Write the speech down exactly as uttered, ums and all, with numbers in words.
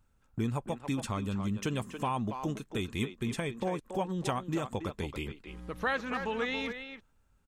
聯合國調查人員進入化木攻擊地點，並且係多轟炸呢一個嘅地點。